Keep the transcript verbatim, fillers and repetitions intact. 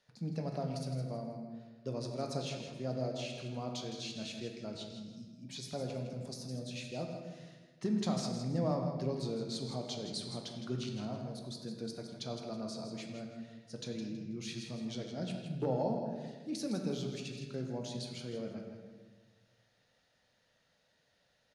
Tymi tematami chcemy wam, do was wracać, opowiadać, tłumaczyć, naświetlać i, i przedstawiać wam ten fascynujący świat. Tymczasem minęła, drodzy słuchacze i słuchaczki, godzina, w związku z tym to jest taki czas dla nas, abyśmy zaczęli już się z wami żegnać, bo nie chcemy też, żebyście tylko i wyłącznie słyszeli o